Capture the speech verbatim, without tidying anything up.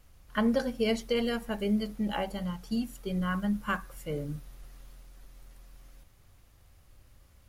Andere Hersteller verwendeten alternativ den Namen Pak-Film.